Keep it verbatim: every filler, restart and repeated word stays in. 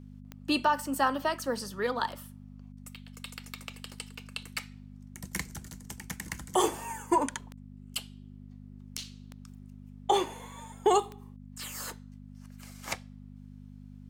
Beatboxing sound effects versus real life.